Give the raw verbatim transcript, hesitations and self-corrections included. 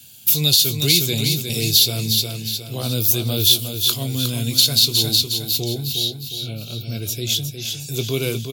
Mindfulness of breathing is um, one of the most common and accessible forms uh, of meditation. The Buddha